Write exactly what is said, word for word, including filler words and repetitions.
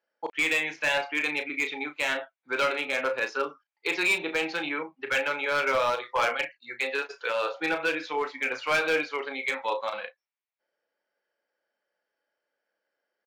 create an instance, create an application, you can without any kind of hassle. It again depends on you, depend on your uh, requirement. You can just uh, spin up the resource, you can destroy the resource, and you can work on it.